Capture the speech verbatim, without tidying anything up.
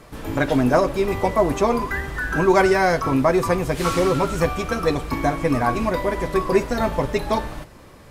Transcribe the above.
Recomendado aquí mi compa Huichol, un lugar ya con varios años aquí en los Los Mochis, cerquita del Hospital General. Y me recuerden que estoy por Instagram, por TikTok,